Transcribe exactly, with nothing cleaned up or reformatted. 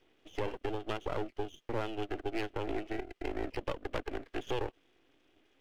oficiales de los más altos rangos del gobierno estadounidense en el Departamento de Tesoro